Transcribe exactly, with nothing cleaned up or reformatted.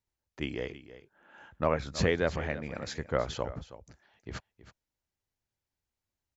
D A, når resultatet af forhandlingerne skal gøres op.